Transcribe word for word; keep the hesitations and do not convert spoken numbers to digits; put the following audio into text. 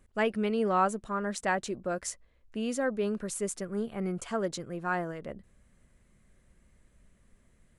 Like many laws upon our statute books, these are being persistently and intelligently violated.